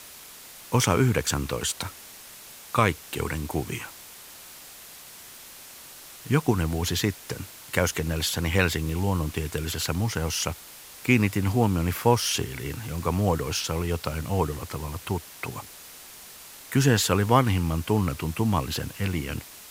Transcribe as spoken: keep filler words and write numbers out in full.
Osa yhdeksäntoista. Kaikkeuden kuvia. Jokunen vuosi sitten, käyskennellessäni Helsingin luonnontieteellisessä museossa, kiinnitin huomioni fossiiliin, jonka muodoissa oli jotain oudolla tavalla tuttua. Kyseessä oli vanhimman tunnetun tumallisen eliön,